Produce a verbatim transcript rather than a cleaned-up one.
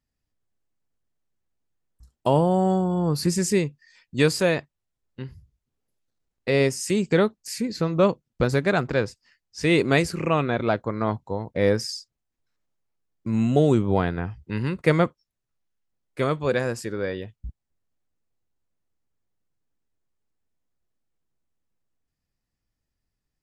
Oh, sí, sí, sí. Yo sé. Mm, eh, sí, creo que sí, son dos. Pensé que eran tres. Sí, Maze Runner la conozco. Es muy buena. Ujú. ¿Qué me, qué me podrías decir de ella?